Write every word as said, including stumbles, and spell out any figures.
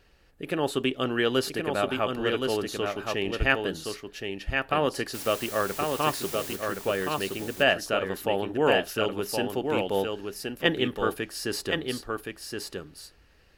They can also be unrealistic also about be how unrealistic political and social change happens. Social change happens. Politics is about the art of the possible, about the art requires possible, making the best out of a fallen world filled with sinful people and imperfect systems. And imperfect systems.